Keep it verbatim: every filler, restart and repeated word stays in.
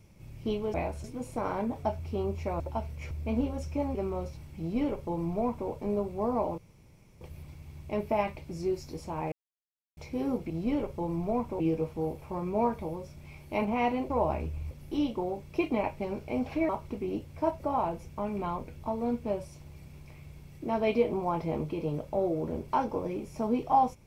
He was the son of King Troy of Troy, and he was considered the most beautiful mortal in the world. In fact, Zeus decided too beautiful mortal beautiful for mortals, and had in Troy eagle kidnap him and carry him up to be cup gods on Mount Olympus. Now they didn't want him getting old and ugly, so he also